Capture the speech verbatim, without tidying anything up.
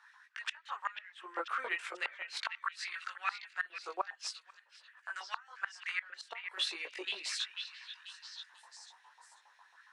The gentle riders were recruited from the aristocracy of the wild men of the West, and the wild men of the aristocracy of the East.